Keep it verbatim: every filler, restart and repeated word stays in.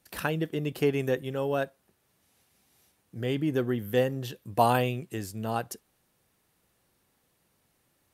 kind of indicating that, you know what, maybe the revenge buying is not